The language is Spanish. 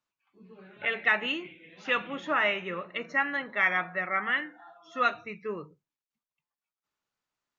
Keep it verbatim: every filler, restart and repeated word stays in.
El cadí se opuso a ello, echando en cara a Abderramán su actitud.